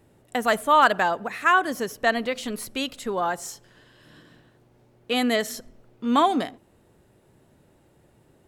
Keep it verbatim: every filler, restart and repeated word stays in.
as I thought about how does this benediction speak to us in this moment,